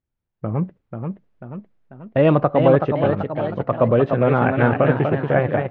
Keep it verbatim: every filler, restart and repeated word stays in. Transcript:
فهمت فهمت فهمت. هي ما تقبلتش الكلام ده، ما تقبلتش ان انا احنا نفركش وبتاع.